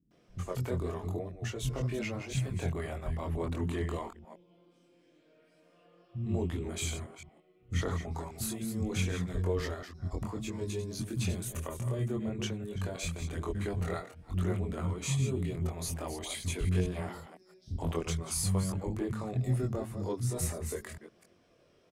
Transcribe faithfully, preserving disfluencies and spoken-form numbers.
czwartego roku przez papieża świętego Jana Pawła drugiego. Módlmy się. Wszechmogący i miłosierny Boże, obchodzimy dzień zwycięstwa Twojego męczennika świętego Piotra, któremu dałeś nieugiętą stałość w cierpieniach. Otocz nas swoją opieką i wybaw od zasadzek